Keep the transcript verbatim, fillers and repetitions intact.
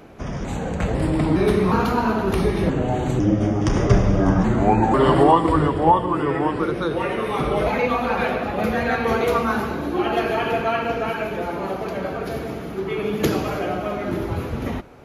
बहुत बढ़िया बहुत बढ़िया बहुत बढ़िया सर।